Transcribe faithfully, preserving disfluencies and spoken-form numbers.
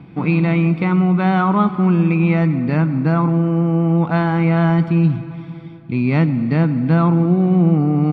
إليك مبارك ليدبروا آياته ليدبروا